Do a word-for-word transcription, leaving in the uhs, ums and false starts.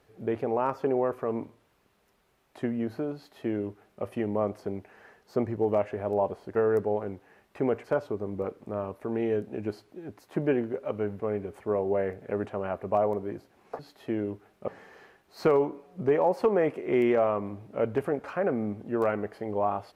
They can last anywhere from two uses to a few months, and some people have actually had a lot of variable and too much success with them, but uh, for me it, it just it's too big of a money to throw away every time I have to buy one of these. To, uh, so they also make a, um, a different kind of urine mixing glass.